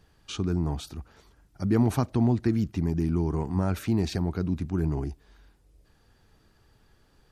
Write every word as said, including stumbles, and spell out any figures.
del nostro. Abbiamo fatto molte vittime dei loro, ma al fine siamo caduti pure noi.